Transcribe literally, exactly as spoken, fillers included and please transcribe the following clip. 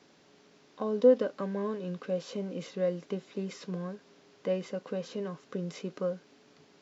Although the amount in question is relatively small, there is a question of principle.